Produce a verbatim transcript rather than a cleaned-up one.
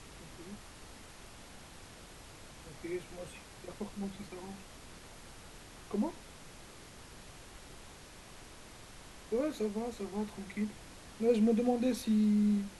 OK. OK, moi aussi. Apporte-moi que ça s'arrange. Comment? Ouais, ça va, ça va, tranquille. Là, je me demandais si